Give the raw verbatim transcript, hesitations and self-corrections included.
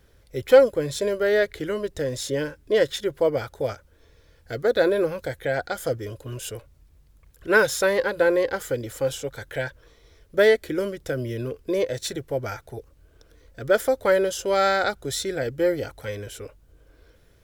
Etwa nkwanhyene bɛyɛ kilomita nsia ne akyiripɔ baako a, ɛbɛdane ne ho kakra afa benkum so, na asan adane afa nifa so kakra bɛyɛ kilomita mmienu ne akyiripɔ baako. Ɛbɛfa kwan no so a akɔsi Liberia kwan no so.